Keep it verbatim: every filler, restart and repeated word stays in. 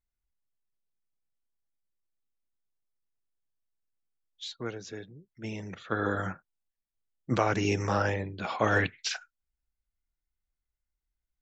So what does it mean for body, mind, heart,